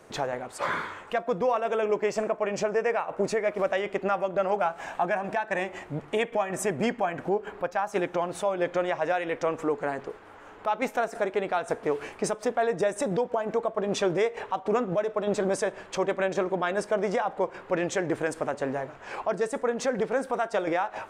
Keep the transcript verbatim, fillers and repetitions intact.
छा जाएगा आपसे कि आपको दो अलग अलग लोकेशन का पोटेंशियल दे देगा, पूछेगा कि बताइए कितना वर्क डन होगा अगर हम क्या करें ए पॉइंट से बी पॉइंट को पचास इलेक्ट्रॉन, सौ इलेक्ट्रॉन या हज़ार इलेक्ट्रॉन फ्लो कराएं। तो तो आप इस तरह से करके निकाल सकते हो कि सबसे पहले जैसे दो पॉइंटों का पोटेंशियल दे, आप तुरंत बड़े पोटेंशियल में से छोटे पोटेंशियल को माइनस कर दीजिए, आपको पोटेंशियल डिफरेंस पता चल जाएगा। और जैसे पोटेंशियल डिफरेंस पता चल गया